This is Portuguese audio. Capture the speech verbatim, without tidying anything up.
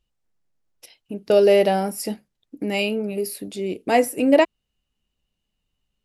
Intolerância, nem isso de. Mas engraçado.